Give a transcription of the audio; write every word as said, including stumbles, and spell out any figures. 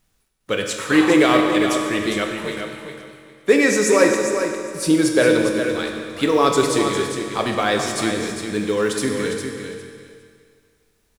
But it's creeping up, and it's creeping up quickly. Thing is, is like, the team is better than what they're playing. Pete Alonso's too good. Javi Baez is too good. Lindor is too good.